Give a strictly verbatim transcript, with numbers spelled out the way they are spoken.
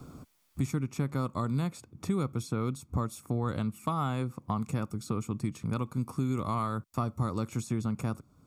Be sure to check out our next two episodes, parts four and five, on Catholic social teaching. That'll conclude our five-part lecture series on Catholic